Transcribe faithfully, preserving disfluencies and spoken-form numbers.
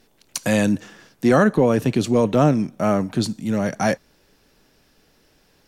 And the article, I think, is well done because, um, you know, I, I